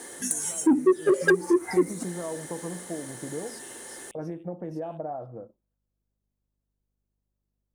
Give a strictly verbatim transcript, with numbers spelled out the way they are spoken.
Sempre seja algo tocando fogo, entendeu? Pra gente não perder a brasa.